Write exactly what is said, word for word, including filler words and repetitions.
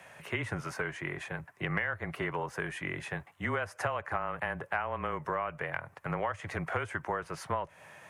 Association, the American Cable Association, U S Telecom, and Alamo Broadband. And the Washington Post reports a small